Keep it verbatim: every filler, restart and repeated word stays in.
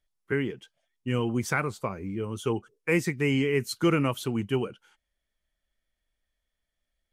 period. You know, we satisfy, you know, so basically it's good enough, so we do it.